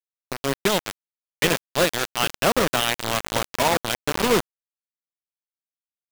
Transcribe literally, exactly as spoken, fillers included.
Minutes later, another nine one one call went to Blue.